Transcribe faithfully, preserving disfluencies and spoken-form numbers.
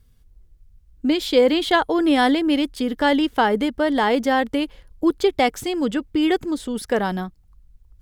में शेयरें शा होने आह्‌ले मेरे चिरकाली फायदे पर लाए जा'रदे उच्च टैक्सें मूजब पीड़त मसूस करा नां।